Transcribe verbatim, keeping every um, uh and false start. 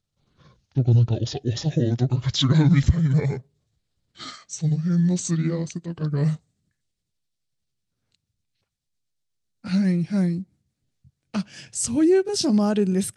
とかなんかおさ、お作法とかが違うみたいな、その辺のすり合わせとかが。はいはい。あ、そういう部署もあるんです